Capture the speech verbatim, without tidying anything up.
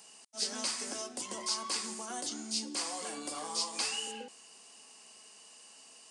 Girl, you know I've been watching you all night long.